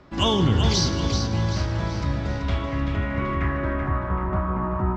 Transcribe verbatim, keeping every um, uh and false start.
Owners.